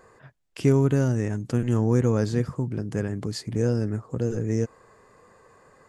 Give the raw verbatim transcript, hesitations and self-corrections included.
¿Qué obra de Antonio Agüero Vallejo plantea la imposibilidad de mejora de vida?